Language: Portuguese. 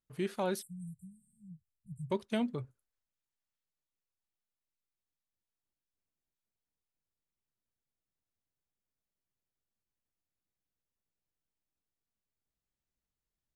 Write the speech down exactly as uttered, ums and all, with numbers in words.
Vi falar isso há pouco tempo.